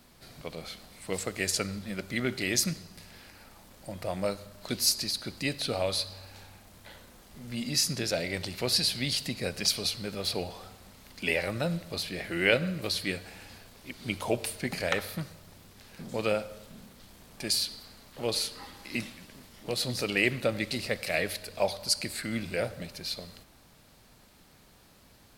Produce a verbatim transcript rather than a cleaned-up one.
oder vorvorgestern in der Bibel gelesen und da haben wir kurz diskutiert zu Hause, wie ist denn das eigentlich? Was ist wichtiger, das, was wir da so lernen, was wir hören, was wir im Kopf begreifen oder das, was, was unser Leben dann wirklich ergreift, auch das Gefühl, ja, möchte ich sagen.